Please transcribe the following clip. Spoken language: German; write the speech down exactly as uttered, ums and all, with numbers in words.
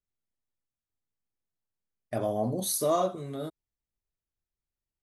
Ja, aber man muss sagen, ne,